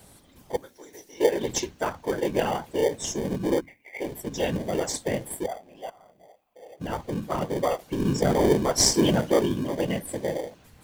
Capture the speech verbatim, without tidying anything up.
come puoi vedere le città collegate sono Firenze, Genova, La Spezia, Milano, eh, Napoli, Padova, Pisa, Roma, Siena, Torino, Venezia e Verona.